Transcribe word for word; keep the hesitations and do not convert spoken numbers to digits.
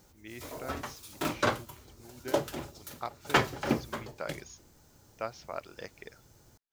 Mehlreis mit Stupfnudeln und Apfel zum Mittagessen. Das war lecker.